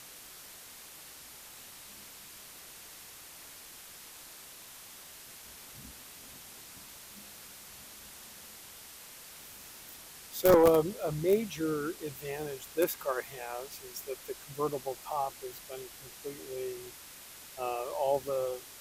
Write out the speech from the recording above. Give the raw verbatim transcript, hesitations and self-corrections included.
So um, a major advantage this car has is that the convertible top has been completely, uh, all the